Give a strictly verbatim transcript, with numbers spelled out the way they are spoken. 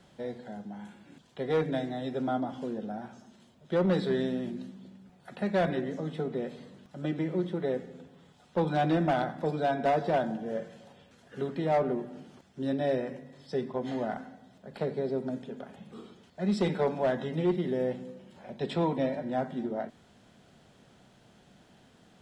တဲ့အခါမှာတကယ်နိုင်ငံရေးသမားမှဟုတ်ရလားပြောမယ်ဆိုရင်အထက်ကနေပြီးအုပ်ချုပ်တဲ့အမိမိအုပ်ချုပ်တဲ့ပုံစံထဲမှာပုံစံသားကြနေတဲ့လူတယောက်လူမြင်တဲ့စိတ်ခေါ်မှုကအခက်အခဲဆုံးပဲဖြစ်ပါတယ်အဲ့ဒီစိတ်ခေါ်မှုကဒီနေ့ထိလည်းတချို့နဲ့အများပြည်သူက